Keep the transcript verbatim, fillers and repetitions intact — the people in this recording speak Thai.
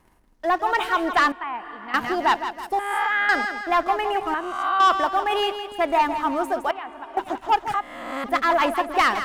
แล้วก็มาทำจานแตกอีกนะคือแบบซุ่มซ่ามแล้วก็ไม่มีความรับผิดชอบแล้วก็ไม่ได้แสดงความรู้สึกว่าอยากจะแบบขอโทษครับจะอะไรสักอย่าง